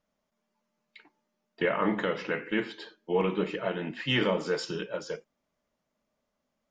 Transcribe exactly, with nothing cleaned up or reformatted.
Der Anker-Schlepplift wurde durch einen Vierersessel ersetzt.